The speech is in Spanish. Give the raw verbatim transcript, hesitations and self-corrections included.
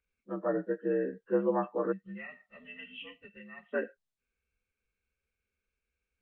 me parece que, que es lo más correcto. Ya también el show que te nace